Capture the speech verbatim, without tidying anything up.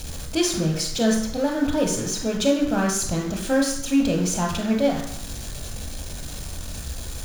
This makes just eleven places where Jenny Brice spent the first three days after her death.